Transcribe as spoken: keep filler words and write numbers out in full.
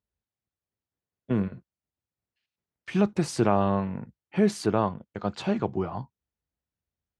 응. 필라테스랑 헬스랑 약간 차이가 뭐야?